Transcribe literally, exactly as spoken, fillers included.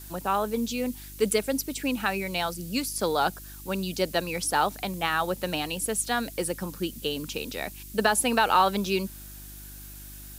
with Olive and June, the difference between how your nails used to look when you did them yourself and now with the Mani system is a complete game changer. The best thing about Olive and June